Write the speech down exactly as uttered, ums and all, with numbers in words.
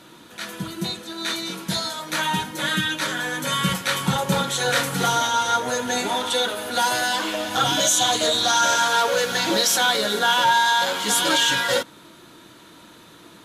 Miss how you lie with me, miss how you lie. Just wish you could.